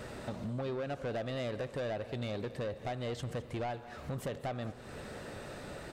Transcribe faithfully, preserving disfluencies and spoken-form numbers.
muy buenos, pero también en el resto de la región y en el resto de España. Es un festival, un certamen